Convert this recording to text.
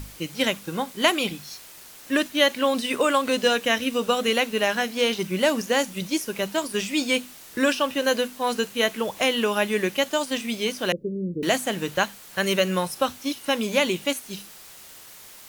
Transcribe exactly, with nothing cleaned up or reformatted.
c'est directement la mairie. Le triathlon du Haut-Languedoc arrive au bord des lacs de la Raviège et du Laouzas du dix au quatorze juillet. Le championnat de France de triathlon L aura lieu le quatorze juillet sur la commune de La Salvetat, un événement sportif, familial et festif.